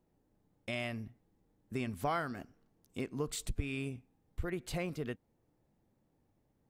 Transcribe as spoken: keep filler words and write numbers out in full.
And the environment, it looks to be pretty tainted.